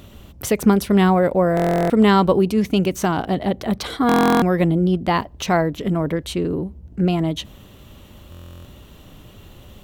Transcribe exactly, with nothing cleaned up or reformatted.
six months from now or, or from now, but we do think it's a, a, a time we're going to need that charge in order to manage